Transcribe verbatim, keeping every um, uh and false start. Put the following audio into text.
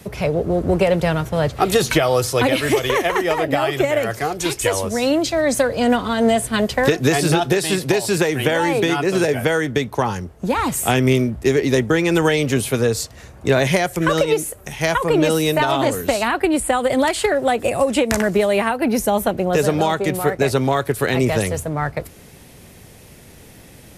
Okay, we'll, we'll, we'll get him down off the ledge. I'm just jealous, like everybody, every other guy no in kidding. America. I'm just Texas jealous. Rangers are in on this, Hunter. Th this is a, this is this is a very right. big not this is a guys. very big crime. Yes. I mean, if they bring in the Rangers for this. You know, half a million, you, half a million dollars. How can you sell this thing? How can you sell it? Unless you're like O J memorabilia, how could you sell something like that? There's a market for. There's a market for anything. I guess there's a market.